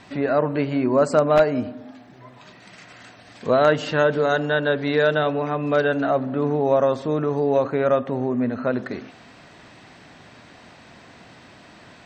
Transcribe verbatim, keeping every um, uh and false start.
في أرضه وسمائه وأشهد أن نبينا محمدا عبده ورسوله وخيرته من خلقه